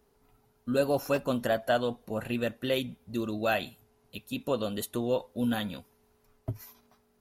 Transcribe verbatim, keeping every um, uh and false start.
Luego fue contratado por River Plate de Uruguay, equipo donde estuvo un año.